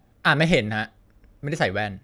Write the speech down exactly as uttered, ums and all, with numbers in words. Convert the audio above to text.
อ่านไม่เห็นฮะไม่ได้ใส่แว่น